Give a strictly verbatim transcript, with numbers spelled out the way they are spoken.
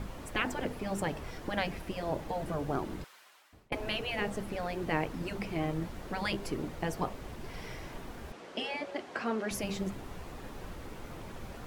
So that's what it feels like when I feel overwhelmed. And maybe that's a feeling that you can relate to as well. In conversations,